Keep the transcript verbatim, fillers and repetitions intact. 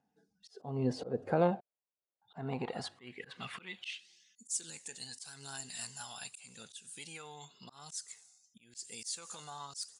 It's only a solid color. I make it as big as my footage. It's selected in the timeline, and now I can go to video, mask, use a circle mask,